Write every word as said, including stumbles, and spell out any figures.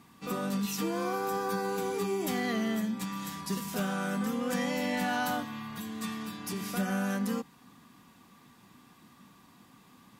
But I'm trying to find a way out, to find a